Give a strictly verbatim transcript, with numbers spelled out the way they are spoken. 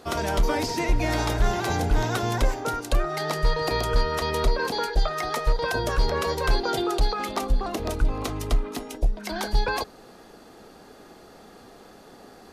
Hora vai chegar.